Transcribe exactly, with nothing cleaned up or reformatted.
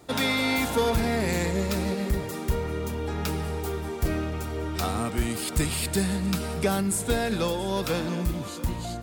Vorher hab ich dich denn ganz verloren?